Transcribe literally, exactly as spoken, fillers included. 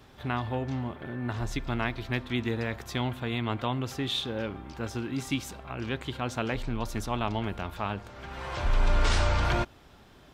Genau oben nachher sieht man eigentlich nicht, wie die Reaktion von jemand anders ist. Also ich sehe es wirklich als ein Lächeln, was uns alle momentan fehlt.